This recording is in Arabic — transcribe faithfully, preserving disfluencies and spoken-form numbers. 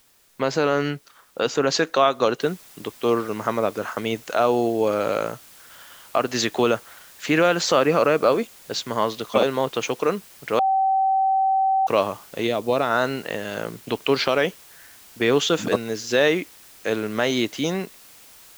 مثلا ثلاثية قواعد جارتن دكتور محمد عبد الحميد، او آه، ارض زيكولا. في رواية لسه قاريها قريب قوي اسمها اصدقاء الموتى شكرا، الرواية اقراها. هي عبارة عن آه، دكتور شرعي بيوصف ان ازاي الميتين